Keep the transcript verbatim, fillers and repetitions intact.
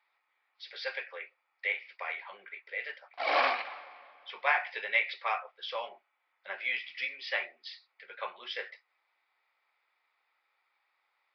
specifically death by hungry predator. So back to the next part of the song, and I've used dream signs to become lucid.